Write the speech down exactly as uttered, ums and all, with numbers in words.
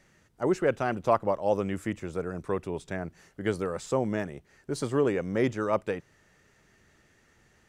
I wish we had time to talk about all the new features that are in Pro Tools ten because there are so many. This is really a major update.